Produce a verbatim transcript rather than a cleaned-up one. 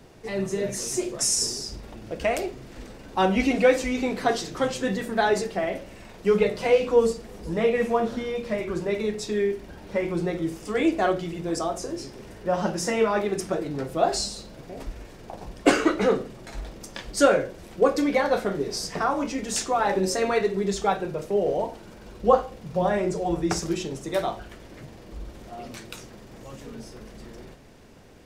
and z six. Okay? Um, you can go through, you can crunch, crunch the different values of k. You'll get k equals negative one here, k equals negative two, k equals negative three. That'll give you those answers. They'll have the same arguments but in reverse. Okay? So, what do we gather from this? How would you describe, in the same way that we described them before, what binds all of these solutions together?